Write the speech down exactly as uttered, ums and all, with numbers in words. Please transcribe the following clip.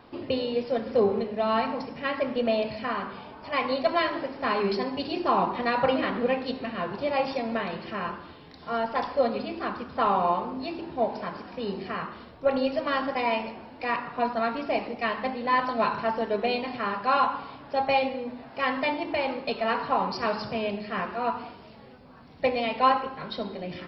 ปีส่วนสูงหนึ่งร้อยหกสิบห้าเซนติเมตรค่ะขณะนี้กำลังศึกษาอยู่ชั้นปีที่สองคณะบริหารธุรกิจมหาวิทยาลัยเชียงใหม่ค่ะสัดส่วนอยู่ที่สามสิบสอง ยี่สิบหก สามสิบสี่ค่ะวันนี้จะมาแสดงความสามารถพิเศษคือการเต้นลีลาจังหวะพาโซโดเบนะคะก็จะเป็นการเต้นที่เป็นเอกลักษณ์ของชาวสเปนค่ะก็เป็นยังไงก็ติดตามชมกันเลยค่ะ